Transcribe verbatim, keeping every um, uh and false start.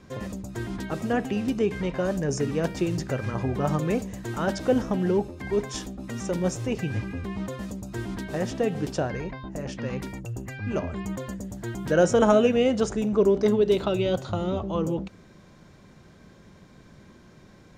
अपना टीवी देखने का नज़रिया चेंज करना होगा हमें। आजकल हम लोग कुछ समझते ही नहीं। हैशटैग बेचारे, हैशटैग लॉल। दरअसल हाल ही में जसलीन को रोते हुए देखा गया था और वो